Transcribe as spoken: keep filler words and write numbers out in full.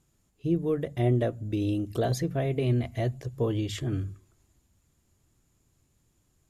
He would end up being classified in eighth position.